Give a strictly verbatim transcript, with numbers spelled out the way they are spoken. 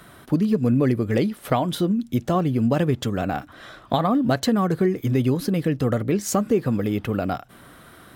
புதிய முன்மொழிவுகளை பிரான்சும் இத்தாலியும் வரவேற்றுள்ளன. ஆனால் மற்ற நாடுகள் இந்த யோசனைகள் தொடர்பில் சந்தேகம் வெளியிட்டுள்ளன.